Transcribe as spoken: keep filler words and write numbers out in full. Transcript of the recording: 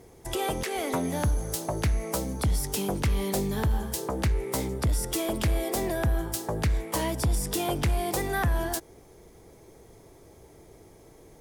Can't get enough, just can't get enough, just can't get enough, I just can't get enough.